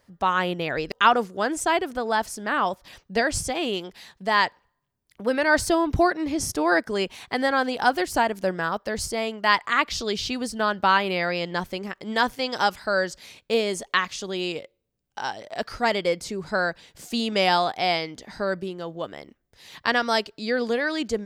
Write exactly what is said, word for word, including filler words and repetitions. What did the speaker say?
binary. Out of one side of the left's mouth, they're saying that women are so important historically. And then on the other side of their mouth, they're saying that actually she was non-binary and nothing, nothing of hers is actually uh, accredited to her female and her being a woman. And I'm like, you're literally dim-